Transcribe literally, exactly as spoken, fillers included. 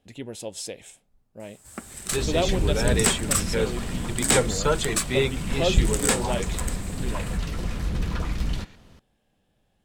to keep ourselves safe, right? This so issue or that issue, because it becomes such a big issue when they're like, you know,